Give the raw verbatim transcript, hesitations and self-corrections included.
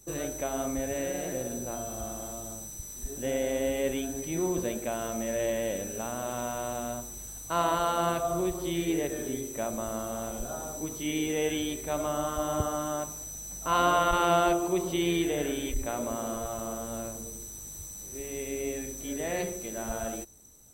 camerella, le rinchiusa in camerella, a cucire ricamar, cucire ricamar, a cucire ricamar, per chi le che la